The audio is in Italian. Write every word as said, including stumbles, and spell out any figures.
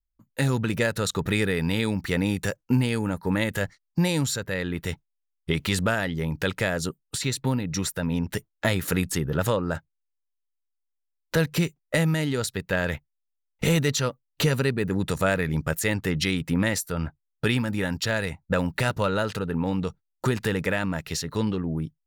è obbligato a scoprire né un pianeta, né una cometa, né un satellite, e chi sbaglia in tal caso si espone giustamente ai frizzi della folla. Talché è meglio aspettare, ed è ciò che avrebbe dovuto fare l'impaziente J T Maston prima di lanciare da un capo all'altro del mondo quel telegramma che secondo lui